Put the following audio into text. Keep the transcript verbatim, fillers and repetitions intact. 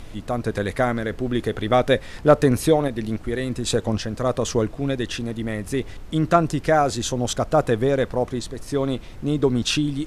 Di tante telecamere pubbliche e private, l'attenzione degli inquirenti si è concentrata su alcune decine di mezzi. In tanti casi sono scattate vere e proprie ispezioni nei domicili